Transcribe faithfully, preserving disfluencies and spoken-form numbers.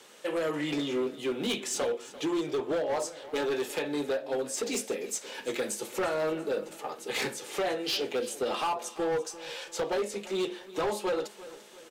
They were really unique. So during the wars, where they're defending their own city-states against the France, uh, the France, against the French, against the Habsburgs. So basically, those were the